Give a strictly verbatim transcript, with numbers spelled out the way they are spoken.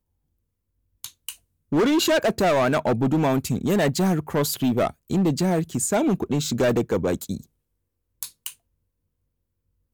Wurin shaƙatawa na Obudu Mountain yana jihar Cross River, inda jihar ke samun kuɗin shiga daga baƙi.